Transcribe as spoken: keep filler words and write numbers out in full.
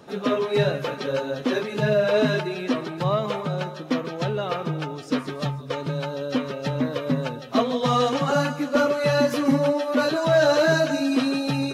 أكبر يا فتاة بلادي الله أكبر والعروسة أقبلت الله أكبر يا زهور الوادي